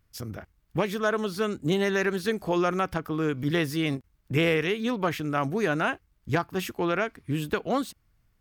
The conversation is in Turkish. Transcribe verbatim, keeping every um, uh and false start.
aslında. Bacılarımızın, ninelerimizin kollarına takılı bileziğin değeri yılbaşından bu yana yaklaşık olarak yüzde on